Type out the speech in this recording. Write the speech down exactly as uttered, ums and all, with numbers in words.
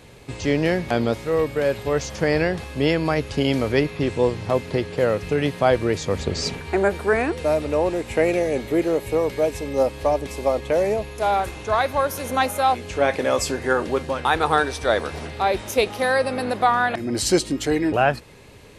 Junior. I'm a thoroughbred horse trainer. Me and my team of eight people help take care of thirty-five racehorses. I'm a groom. I'm an owner, trainer, and breeder of thoroughbreds in the province of Ontario. Uh, drive horses myself. Track announcer here at Woodbine. I'm a harness driver. I take care of them in the barn. I'm an assistant trainer. Last